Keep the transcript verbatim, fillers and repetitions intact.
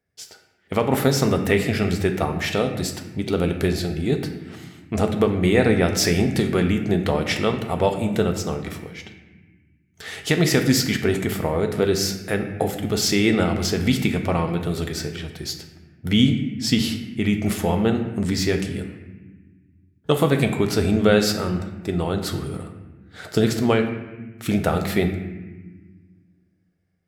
Er war Professor an der Technischen Universität Darmstadt, ist mittlerweile pensioniert und hat über mehrere Jahrzehnte über Eliten in Deutschland, aber auch international geforscht. Ich habe mich sehr auf dieses Gespräch gefreut, weil es ein oft übersehener, aber sehr wichtiger Parameter unserer Gesellschaft ist. Wie sich Eliten formen und wie sie agieren. Noch vorweg ein kurzer Hinweis an die neuen Zuhörer. Zunächst einmal vielen Dank für ihn.